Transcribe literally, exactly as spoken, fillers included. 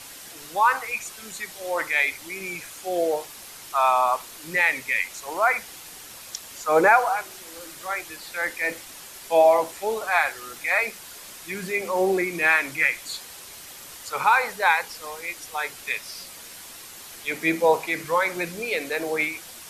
one exclusive OR gate, we need four uh, NAND gates, alright? So now I'm drawing this circuit for full adder, okay? Using only NAND gates. So how is that? So it's like this. You people keep drawing with me, and then we